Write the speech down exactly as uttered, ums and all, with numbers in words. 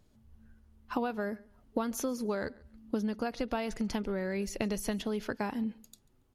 However, Wenzel's work was neglected by his contemporaries and essentially forgotten.